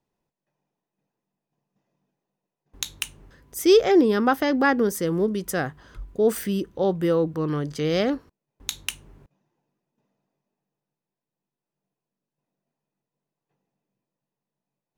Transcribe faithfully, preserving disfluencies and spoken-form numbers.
Tí ènìyàn bá fẹ́ gbádùn semovita, kó fi ọbẹ̀ ọ̀gbọ̀nọ̀ jẹ ẹ́.